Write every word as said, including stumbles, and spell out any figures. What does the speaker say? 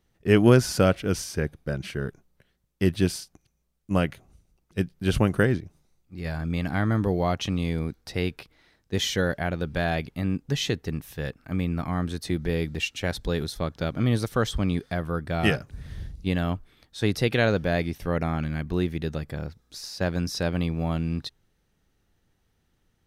It was such a sick bench shirt. It just, like, it just went crazy. Yeah, I mean, I remember watching you take this shirt out of the bag, and the shit didn't fit. I mean, the arms are too big, the chest plate was fucked up. I mean, it was the first one you ever got, yeah. you know? So you take it out of the bag, you throw it on, and I believe you did like a seven seventy-one.